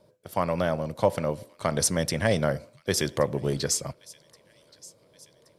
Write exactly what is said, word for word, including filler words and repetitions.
the final nail in the coffin of kind of cementing, hey, no, this is probably just uh,